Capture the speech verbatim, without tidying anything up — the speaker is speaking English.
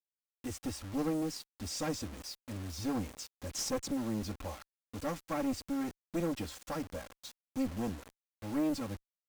It's this willingness, decisiveness, and resilience that sets Marines apart. With our fighting spirit, we don't just fight battles, we win them. Marines are the